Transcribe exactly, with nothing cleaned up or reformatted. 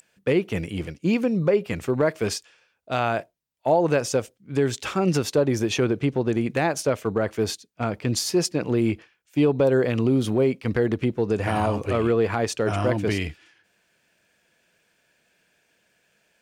bacon, even, even bacon for breakfast. Uh, all of that stuff. There's tons of studies that show that people that eat that stuff for breakfast uh, consistently feel better and lose weight compared to people that have a really high starch I'll breakfast. Be.